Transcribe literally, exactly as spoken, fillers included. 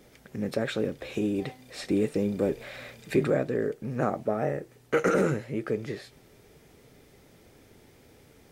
and it's actually a paid Cydia thing, but if you'd rather not buy it, you can just